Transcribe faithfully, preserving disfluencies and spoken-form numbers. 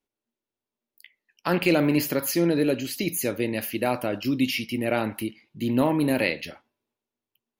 Anche l'amministrazione della giustizia venne affidata a giudici itineranti di nomina regia.